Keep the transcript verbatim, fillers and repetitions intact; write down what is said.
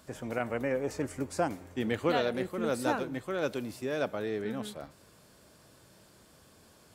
Es un gran remedio, es el Fluxan. Sí, mejora, claro, mejora, la, la, mejora la tonicidad de la pared venosa. Uh-huh.